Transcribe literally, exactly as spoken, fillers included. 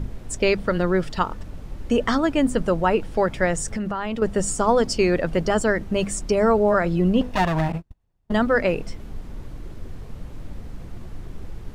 Escape from the rooftop. The elegance of the white fortress combined with the solitude of the desert makes Darawar a unique getaway. Number eight.